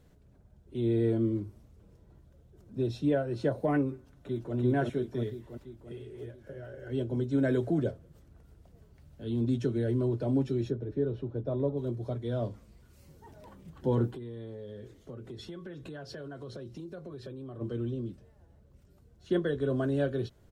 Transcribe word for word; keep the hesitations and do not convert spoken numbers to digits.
Eh, decía, decía Juan que con Ignacio este, eh, eh, habían cometido una locura. Hay un dicho que a mí me gusta mucho que dice: prefiero sujetar loco que empujar quedado. Porque, porque siempre el que hace una cosa distinta es porque se anima a romper un límite. Siempre que la humanidad crece